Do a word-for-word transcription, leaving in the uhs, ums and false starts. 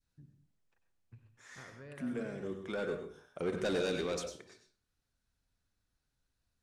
A ver, a ver. Claro, claro. A ver, dale, dale, vas, pues.